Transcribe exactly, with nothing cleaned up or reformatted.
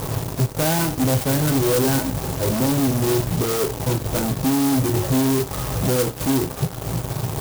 Está basada en la novela homónima de Konstantin Virgil Borchardt.